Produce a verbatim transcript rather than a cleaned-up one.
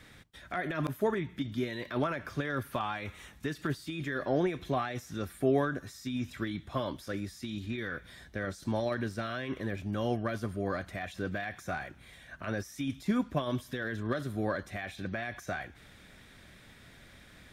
All right, now before we begin, I want to clarify this procedure only applies to the Ford C three pumps. Like you see here, they're a smaller design and there's no reservoir attached to the backside. On the C two pumps, there is a reservoir attached to the backside.